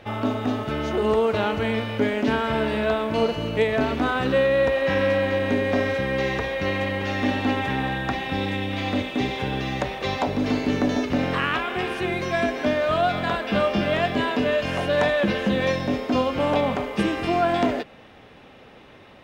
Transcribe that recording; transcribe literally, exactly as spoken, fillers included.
Llórame pena de amor e amale. A mí sí que me oda lo bien a vecerse como si fuera